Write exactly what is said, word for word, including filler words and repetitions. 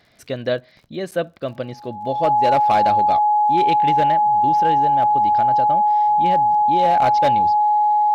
इसके अंदर ये सब कंपनीज को बहुत ज़्यादा फ़ायदा होगा। ये एक रीज़न है। दूसरा रीज़न मैं आपको दिखाना चाहता हूँ, ये है ये है आज का न्यूज़।